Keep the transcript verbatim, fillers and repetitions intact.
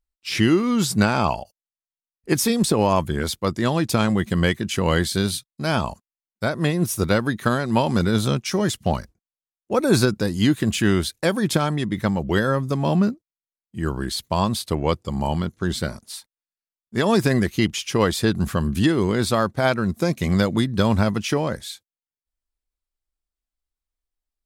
Choose now. It seems so obvious, but the only time we can make a choice is now. That means that every current moment is a choice point. What is it that you can choose every time you become aware of the moment? Your response to what the moment presents. The only thing that keeps choice hidden from view is our pattern thinking that we don't have a choice.